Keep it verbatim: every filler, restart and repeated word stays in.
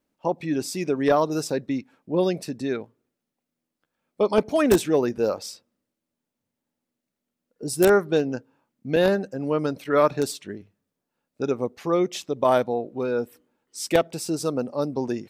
help you to see the reality of this, I'd be willing to do. But my point is really this, is there have been men and women throughout history that have approached the Bible with skepticism and unbelief.